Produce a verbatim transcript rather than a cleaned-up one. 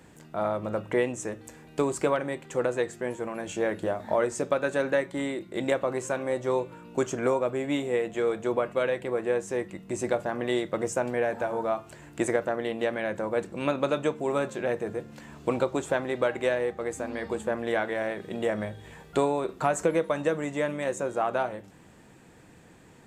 मतलब ट्रेन से, तो उसके बारे में एक छोटा सा एक्सपीरियंस उन्होंने शेयर किया। और इससे पता चलता है कि इंडिया पाकिस्तान में जो कुछ लोग अभी भी है जो जो बंटवारे की वजह से किसी का फैमिली पाकिस्तान में रहता होगा, किसी का फैमिली इंडिया में रहता होगा, मतलब जो पूर्वज रहते थे उनका कुछ फैमिली बट गया है पाकिस्तान में, कुछ फैमिली आ गया है इंडिया में। तो खास करके पंजाब रीजन में ऐसा ज़्यादा है।